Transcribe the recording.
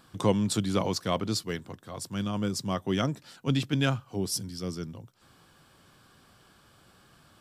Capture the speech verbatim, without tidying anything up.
Willkommen zu dieser Ausgabe des Wayne Podcasts. Mein Name ist Marco Young und ich bin der Host in dieser Sendung.